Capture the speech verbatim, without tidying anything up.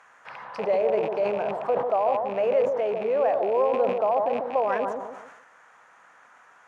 Today, the game of foot golf made its debut at World of Golf in Florence.